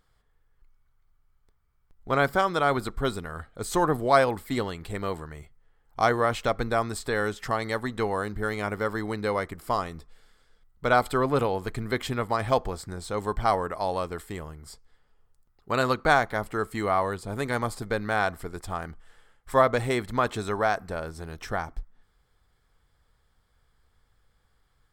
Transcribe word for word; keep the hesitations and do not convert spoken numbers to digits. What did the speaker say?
When I found that I was a prisoner, a sort of wild feeling came over me. I rushed up and down the stairs, trying every door and peering out of every window I could find. But after a little, the conviction of my helplessness overpowered all other feelings. When I look back after a few hours, I think I must have been mad for the time, for I behaved much as a rat does in a trap.